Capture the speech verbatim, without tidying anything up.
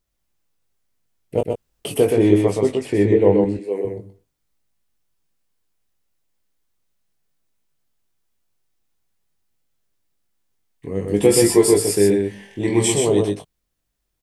Qui t'a fait, enfin, c'est quoi qui te fait aimer leur musique vraiment? Ouais. Mais toi, c'est quoi ça? C'est l'émotion, elle est trop.